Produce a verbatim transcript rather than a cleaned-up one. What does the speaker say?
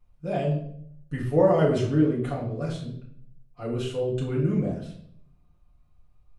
Then, before I was really convalescent, I was sold to a new mess.